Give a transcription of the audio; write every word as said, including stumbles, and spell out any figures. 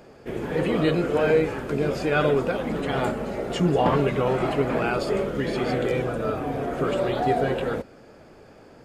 If you didn't play against Seattle, would that be kind of too long to go between the last preseason game and the first week, do you think? Or